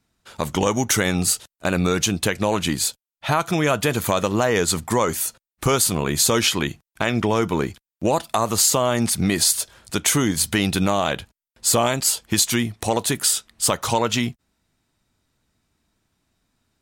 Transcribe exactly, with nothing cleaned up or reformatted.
of global trends and emergent technologies? How can we identify the layers of growth, personally, socially, and globally? What are the signs missed, the truths being denied? Science, history, politics, psychology,